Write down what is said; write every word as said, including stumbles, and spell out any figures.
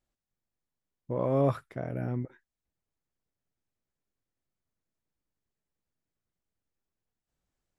Oh, caramba.